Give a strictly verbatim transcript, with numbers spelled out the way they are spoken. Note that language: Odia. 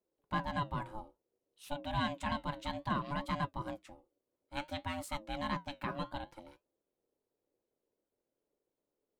ଉତ୍ପାଦନ ବଢ଼ୁ, ସୁଦୂର ଅଞ୍ଚଳ ପର୍ଯ୍ୟନ୍ତ ଅମ୍ଳଜାନ ପହଞ୍ଚୁ, ଏଥିପାଇଁ ସେ ଦିନ ରାତି କାମ କରୁଥିଲେ।